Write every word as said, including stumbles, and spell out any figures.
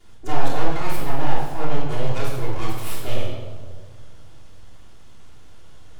There was one person above holding the invisible man's scale.